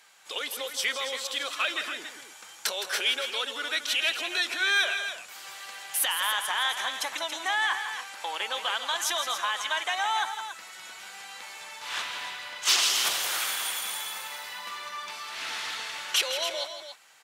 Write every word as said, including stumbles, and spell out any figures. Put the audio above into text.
ドイツの中盤を仕切るハイネ君、得意のドリブルで切れ込んでいく。さあさあ観客のみんな、俺のワンマンショーの始まりだよ。今日も